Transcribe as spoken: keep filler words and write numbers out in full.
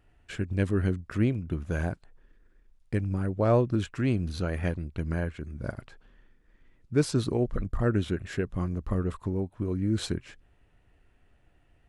Should never have dreamed of that. In my wildest dreams I hadn't imagined that. This is open partisanship on the part of colloquial usage.